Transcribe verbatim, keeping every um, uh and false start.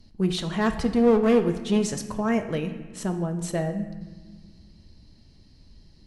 "We shall have to do away with Jesus quietly," someone said.